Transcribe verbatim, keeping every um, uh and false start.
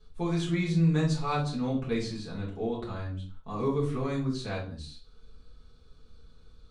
For this reason, men's hearts in all places and at all times are overflowing with sadness.